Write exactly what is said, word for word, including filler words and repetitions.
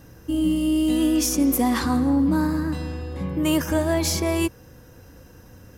你现在好吗？你和谁